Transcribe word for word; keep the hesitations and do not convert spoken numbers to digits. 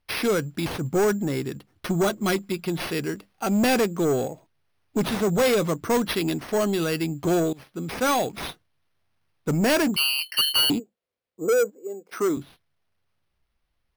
should be subordinated to what might be considered a meta-goal, which is a way of approaching and formulating goals themselves. The meta-goal live in truth.